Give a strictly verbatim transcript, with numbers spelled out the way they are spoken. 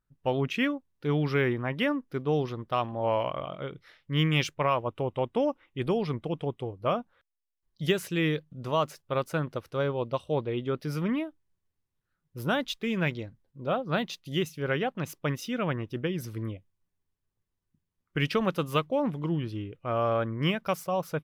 получил, ты уже инагент, ты должен там, э, не имеешь права то-то-то и должен то-то-то, да? Если двадцать процентов твоего дохода идет извне, значит, ты инагент, да? Значит, есть вероятность спонсирования тебя извне. Причем этот закон в Грузии э, не касался